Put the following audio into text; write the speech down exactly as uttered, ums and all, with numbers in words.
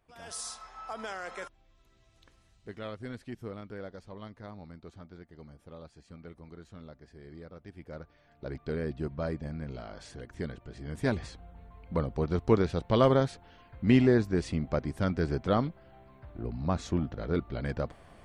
America. Declaraciones que hizo delante de la Casa Blanca momentos antes de que comenzara la sesión del Congreso en la que se debía ratificar la victoria de Joe Biden en las elecciones presidenciales. Bueno, pues después de esas palabras, miles de simpatizantes de Trump, los más ultras del planeta,